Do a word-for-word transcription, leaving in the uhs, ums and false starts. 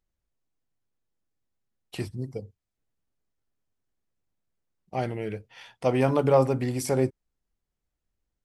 Kesinlikle. Aynen öyle. Tabii yanına biraz da bilgisayar